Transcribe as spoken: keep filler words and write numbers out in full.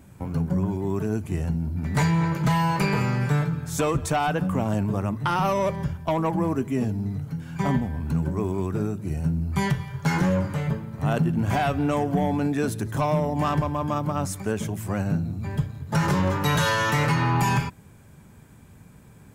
On the road again. So tired of crying, but I'm out on the road again. I'm on the road again. I didn't have no woman just to call my, my, my, my, my special friend.